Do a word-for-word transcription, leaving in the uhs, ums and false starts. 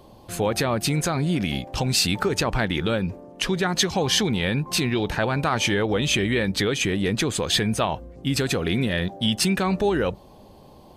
佛教经藏义理通习各教派理论，出家之后数年进入台湾大学文学院哲学研究所深造。一九九零年以金刚般若